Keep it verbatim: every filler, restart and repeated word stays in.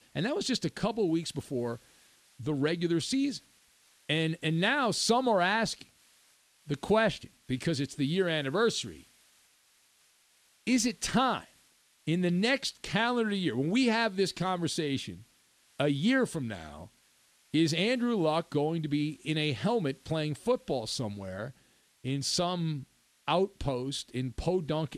And that was just a couple weeks before the regular season. And and now some are asking the question, because it's the year anniversary, is it time in the next calendar year, when we have this conversation a year from now, is Andrew Luck going to be in a helmet playing football somewhere in some outpost in Podunk,